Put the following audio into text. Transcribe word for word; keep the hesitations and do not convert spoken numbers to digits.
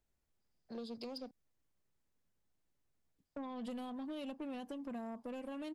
Los últimos cap- No, yo nada más me vi la primera temporada, pero realmente